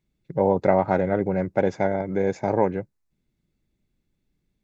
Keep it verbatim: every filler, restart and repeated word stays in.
o trabajar en alguna empresa de desarrollo.